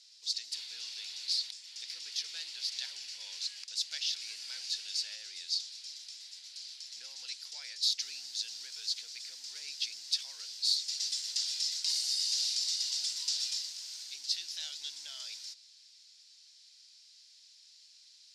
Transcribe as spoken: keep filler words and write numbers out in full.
into buildings. There can be tremendous downpours, especially in mountainous areas. Normally quiet streams and rivers can become raging torrents. In two thousand nine,